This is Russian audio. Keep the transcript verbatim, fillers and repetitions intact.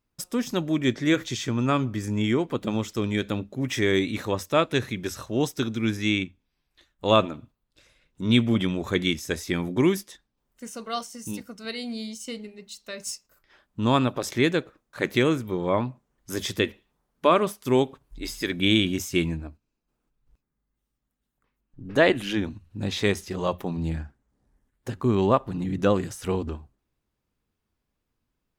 Точно будет легче, чем нам без нее, потому что у нее там куча и хвостатых, и бесхвостых друзей. Ладно, не будем уходить совсем в грусть. Ты собрался стихотворение Есенина читать. Ну а напоследок хотелось бы вам зачитать пару строк из Сергея Есенина. Дай, Джим, на счастье лапу мне, такую лапу не видал я сроду.